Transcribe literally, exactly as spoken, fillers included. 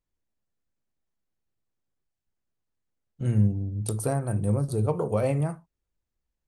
Ừm, thực ra là nếu mà dưới góc độ của em nhá,